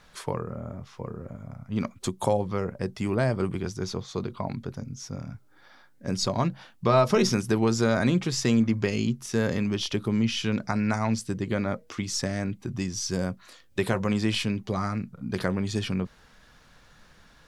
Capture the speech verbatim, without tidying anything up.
for uh, for uh, you know to cover at E U level, because there's also the competence uh, and so on. But for instance, there was uh, an interesting debate uh, in which the Commission announced that they're gonna present this uh, decarbonization plan, decarbonization of